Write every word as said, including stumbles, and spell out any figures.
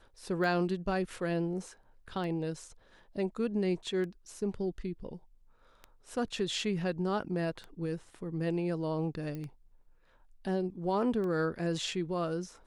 surrounded by friends, kindness, and good-natured, simple people, such as she had not met with for many a long day. And wanderer as she was,